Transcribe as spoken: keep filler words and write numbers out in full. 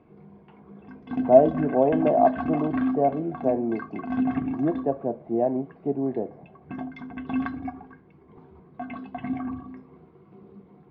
Weil die Räume absolut steril sein müssen, wird der Verzehr nicht geduldet.